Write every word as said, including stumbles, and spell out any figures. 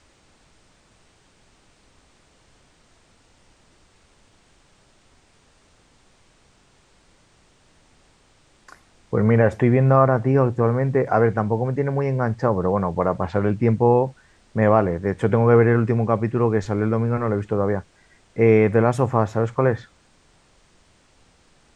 Pues mira, estoy viendo ahora, tío, actualmente, a ver, tampoco me tiene muy enganchado, pero bueno, para pasar el tiempo me vale. De hecho, tengo que ver el último capítulo que salió el domingo, no lo he visto todavía. Eh, The Last of Us, ¿sabes cuál es?